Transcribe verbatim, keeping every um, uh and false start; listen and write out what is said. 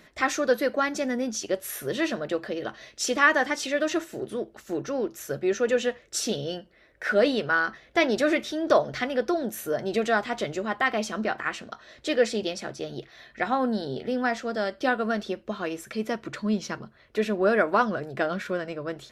他说的最关键的那几个词是什么就可以了，其他的它其实都是辅助辅助词，比如说就是请，可以吗？但你就是听懂他那个动词，你就知道他整句话大概想表达什么，这个是一点小建议。然后你另外说的第二个问题，不好意思，可以再补充一下吗？就是我有点忘了你刚刚说的那个问题。